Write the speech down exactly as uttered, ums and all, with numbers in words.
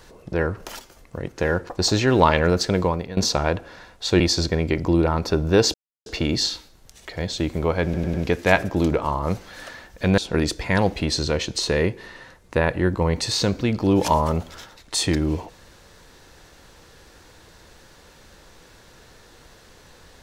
there, right there. This is your liner that's going to go on the inside. So this is going to get glued onto this piece. Okay, so you can go ahead and get that glued on. And then, or these panel pieces, I should say, that you're going to simply glue on to